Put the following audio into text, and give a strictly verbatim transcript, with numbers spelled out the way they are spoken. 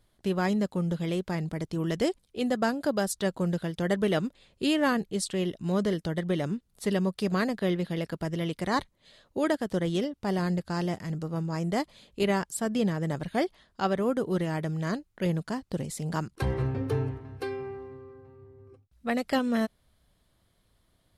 வாய்ந்த குண்டுகளை பயன்படுத்தியுள்ளது. இந்த பங்கர் பஸ்டர் குண்டுகள் தொடர்பிலும் ஈரான் இஸ்ரேல் மோதல் தொடர்பிலும் சில முக்கியமான கேள்விகளுக்கு பதிலளிக்கிறார் ஊடகத்துறையில் பல ஆண்டு கால அனுபவம் வாய்ந்த இரா சத்யநாதன் அவர்கள். அவரோடு உரையாடும் நான் ரேணுகா துரைசிங்கம். வணக்கம்.